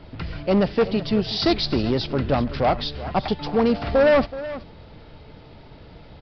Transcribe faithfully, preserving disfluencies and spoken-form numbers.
And the fifty-two sixty is for dump trucks up to twenty-four